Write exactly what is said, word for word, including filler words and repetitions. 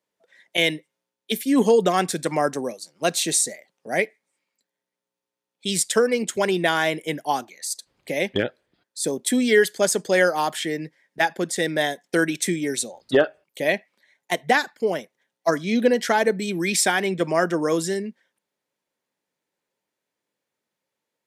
And if you hold on to DeMar DeRozan, let's just say, right? He's turning twenty-nine in August, okay? Yeah. So two years plus a player option, that puts him at thirty-two years old. Yeah. Okay? At that point, are you going to try to be re-signing DeMar DeRozan